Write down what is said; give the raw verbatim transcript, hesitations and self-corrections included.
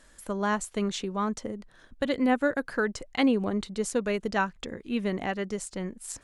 The last thing she wanted, but it never occurred to anyone to disobey the doctor, even at a distance.